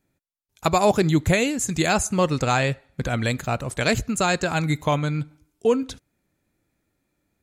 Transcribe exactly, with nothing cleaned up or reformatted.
Aber auch in U K sind die ersten Model drei mit einem Lenkrad auf der rechten Seite angekommen und